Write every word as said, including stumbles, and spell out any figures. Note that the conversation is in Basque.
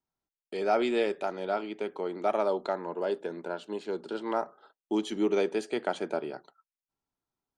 Hedabideetan eragiteko indarra daukan norbaiten transmisio-tresna huts bihur daitezke kazetariak.